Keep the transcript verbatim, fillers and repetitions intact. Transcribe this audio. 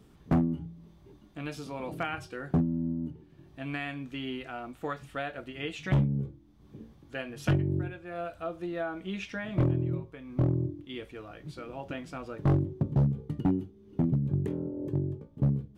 and this is a little faster, and then the um, fourth fret of the A string, then the second fret of the, of the um, E string, and then the open E if you like. So the whole thing sounds like...